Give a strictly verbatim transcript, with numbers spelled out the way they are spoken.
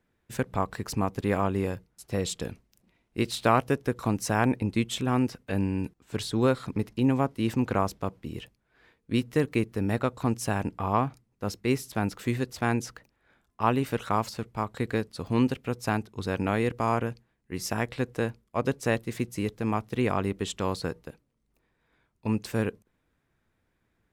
Verpackungsmaterialien zu testen. Jetzt startet der Konzern in Deutschland einen Versuch mit innovativem Graspapier. Weiter gibt der Megakonzern an, dass bis zwanzig fünfundzwanzig alle Verkaufsverpackungen zu hundert Prozent aus erneuerbaren, recycelten oder zertifizierten Materialien bestehen sollten. Um die Ver